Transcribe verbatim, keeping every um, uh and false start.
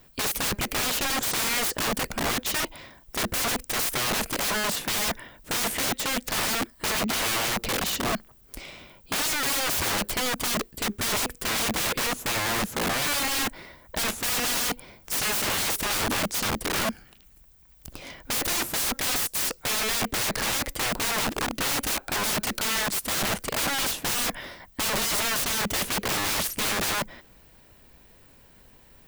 is the application of science and technology to predict the state of the atmosphere for a future time and a given location. Using models are attempted to predict the weather informally for one area and finally since it is the weather something. Weather forecasts are made by collecting quantitative data about the current state of the atmosphere and using scientific understanding